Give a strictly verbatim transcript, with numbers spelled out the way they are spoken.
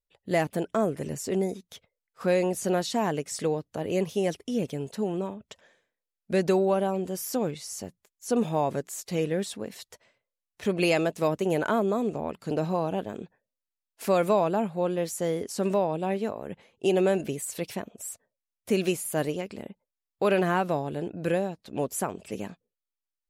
lät den alldeles unik, sjöng sina kärlekslåtar i en helt egen tonart. Bedårande sorgset som havets Taylor Swift. Problemet var att ingen annan val kunde höra den. För valar håller sig som valar gör inom en viss frekvens, till vissa regler. Och den här valen bröt mot samtliga.